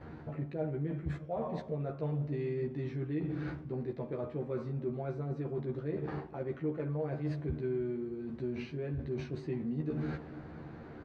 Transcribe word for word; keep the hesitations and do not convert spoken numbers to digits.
plus calme mais plus froid, puisqu'on attend des, des gelées, donc des températures voisines de moins un à zéro degré, avec localement un risque de, de gel de chaussée humide.